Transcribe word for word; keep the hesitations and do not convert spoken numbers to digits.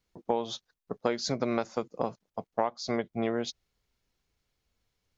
proposed replacing the method of approximate nearest